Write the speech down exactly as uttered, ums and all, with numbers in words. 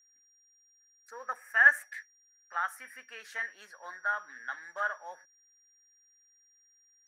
So the first classification is on the number of